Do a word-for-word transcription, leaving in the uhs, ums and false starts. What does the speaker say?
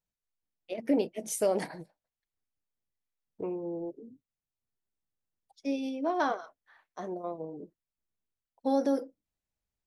役に立ちそうな。うん。私は、あの、コード